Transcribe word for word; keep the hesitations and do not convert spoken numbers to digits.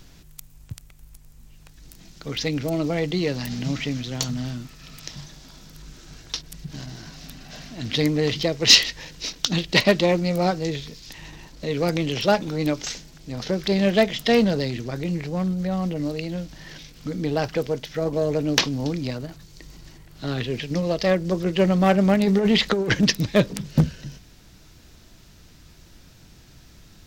Of course, things weren't very dear then, you know, same as they are now. Uh, and same with this chap was telling me about these, these wagons of slack going up, you know, fifteen or sixteen of these wagons, one beyond another, you know, with me left up at the Frog Hall and come home together. I said, no, that old bugger's done a mad of money bloody scoring to me.